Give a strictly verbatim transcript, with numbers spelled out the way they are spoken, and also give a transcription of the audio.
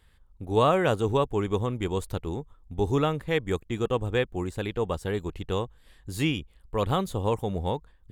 গোৱাৰ ৰাজহুৱা পৰিবহণ ব্যৱস্থাটো বহুলাংশে ব্যক্তিগতভাৱে পৰিচালিত বাছেৰে গঠিত যি প্ৰধান চহৰসমূহক